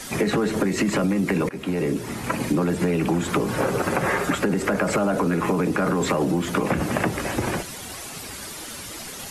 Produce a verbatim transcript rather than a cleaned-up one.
Eso es precisamente lo que quieren. No les dé el gusto. Usted está casada con el joven Carlos Augusto.